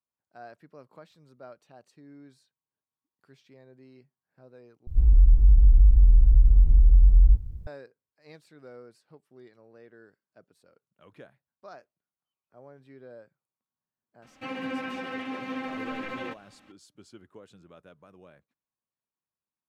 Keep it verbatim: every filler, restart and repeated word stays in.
Uh, if people have questions about tattoos, Christianity, how they uh, answer those, hopefully in a later episode. Okay. But I wanted you to ask. We'll ask specific questions about that. By the way,